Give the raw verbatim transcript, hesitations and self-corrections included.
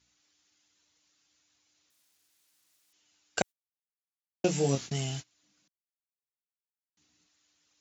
животные